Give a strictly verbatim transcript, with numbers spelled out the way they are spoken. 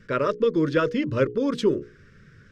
હકારાત્મક ઉર્જાથી ભરપૂર છું.